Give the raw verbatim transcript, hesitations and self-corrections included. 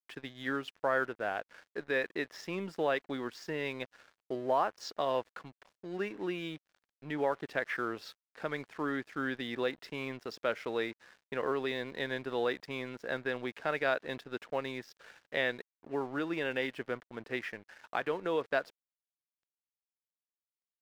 to the years prior to that, that it seems like we were seeing lots of completely new architectures coming through through the late teens, especially, you know, early in, and into the late teens, and then we kind of got into the twenties, and we're really in an age of implementation. I don't know if that's